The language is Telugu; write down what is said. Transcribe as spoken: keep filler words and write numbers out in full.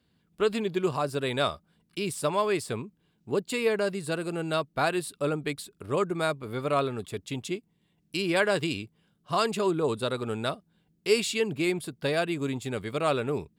ప్రతినిధులు హాజరైన ఈ సమావేశం వచ్చే ఏడాది జరగనున్న పారిస్ ఒలింపిక్స్ రోడ్ మ్యాప్ వివరాలను చర్చించి, ఈ ఏడాది హాంఝౌలో జరగనున్న ఏషియన్ గేమ్స్ తయారీ గురించిన వివరాలను